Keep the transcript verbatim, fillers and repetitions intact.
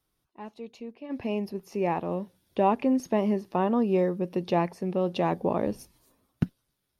After two campaigns with Seattle, Dawkins spent his final year with the Jacksonville Jaguars.